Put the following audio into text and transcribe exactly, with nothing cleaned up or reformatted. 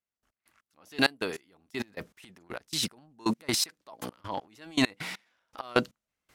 哦，所以咱就会用这个来譬如啦，只是讲无介适当啦吼。为什么呢？呃，